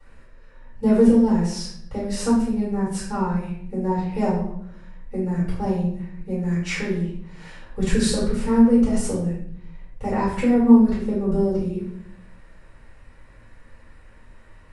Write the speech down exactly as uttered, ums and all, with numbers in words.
Nevertheless, there is something in that sky, in that hill, in that plain, in that tree, which was so profoundly desolate that after a moment of immobility,